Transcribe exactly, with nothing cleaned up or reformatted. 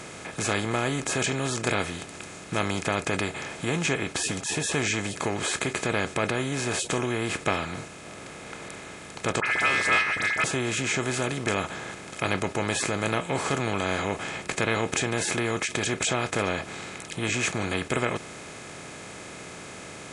Zajímá jí dceřino zdraví. Namítá tedy, jenže i psíci se živí kousky, které padají ze stolu jejich pánů. Tato se Ježíšovi zalíbila, anebo pomysleme na ochrnulého, kterého přinesli jeho čtyři přátelé. Ježíš mu nejprve